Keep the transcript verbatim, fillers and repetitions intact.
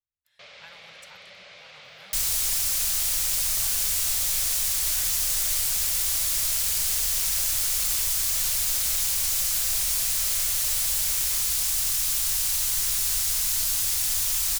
I don't want to talk to people I don't know.